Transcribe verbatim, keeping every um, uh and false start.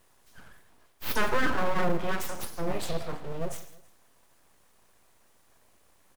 Support oil and gas exploration companies